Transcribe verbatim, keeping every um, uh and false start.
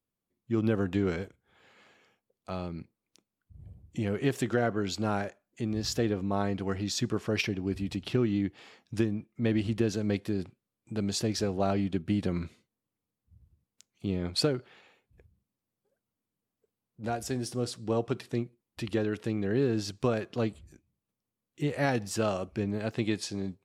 you'll never do it. Um, you know, if the grabber is not in this state of mind where he's super frustrated with you to kill you, then maybe he doesn't make the, the mistakes that allow you to beat him. You know, so not saying it's the most well put thing together thing there is, but like it adds up. And I think it's an